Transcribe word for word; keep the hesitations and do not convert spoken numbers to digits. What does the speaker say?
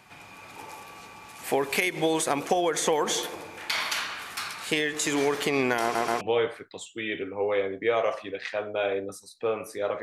For cables and power source, here she's working. ضيف التصوير اللي هو يعني بيعرف يدخلنا in suspense، يعرف